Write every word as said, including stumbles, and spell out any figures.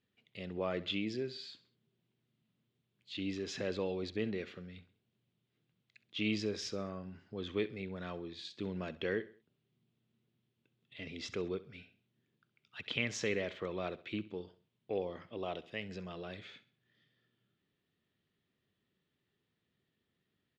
And why Jesus? Jesus has always been there for me. Jesus um, was with me when I was doing my dirt, and he's still with me. I can't say that for a lot of people or a lot of things in my life.